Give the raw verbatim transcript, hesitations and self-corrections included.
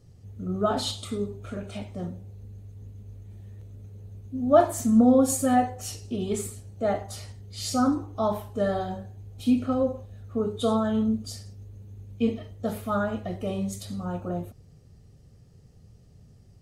rush to protect them. What's more sad is that some of the people who joined in the fight against my grandfather